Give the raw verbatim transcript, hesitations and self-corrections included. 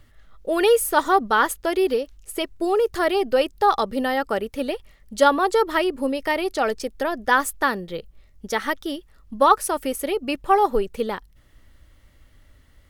ଉଣେଇଶଶହ ବାସ୍ତରିରେ ସେ ପୁଣିଥରେ ଦ୍ୱୈତ ଅଭିନୟ କରିଥିଲେ ଯମଜ ଭାଇ ଭୂମିକାରେ ଚଳଚ୍ଚିତ୍ର 'ଦାସ୍ତାନ'ରେ, ଯାହାକି ବକ୍ସ ଅଫିସରେ ବିଫଳ ହୋଇଥିଲା ।